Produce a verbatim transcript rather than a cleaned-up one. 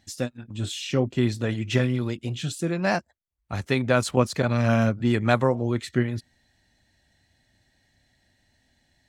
instead of just showcase that you're genuinely interested in that. I think that's what's going to be a memorable experience.